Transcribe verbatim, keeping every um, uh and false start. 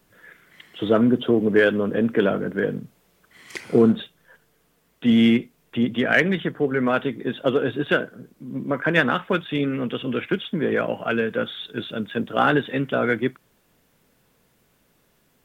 zusammengezogen werden und entgelagert werden. Und die, die, die eigentliche Problematik ist, also es ist ja, man kann ja nachvollziehen, und das unterstützen wir ja auch alle, dass es ein zentrales Endlager gibt,